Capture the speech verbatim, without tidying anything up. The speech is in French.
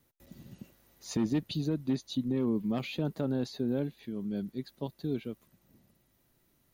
Ces épisodes destinés au marché international furent même exportés au Japon.